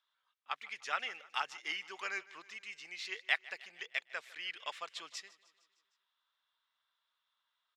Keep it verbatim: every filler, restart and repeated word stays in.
আপনি কি জানেন আজ এই দোকানের প্রতিটি জিনিসে একটা কিনলে একটা ফ্রির অফার চলছে?